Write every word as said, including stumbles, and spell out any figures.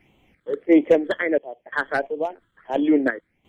እቲ ከምዚ ዓይነት ኣተሓሳስባ ሃልዩና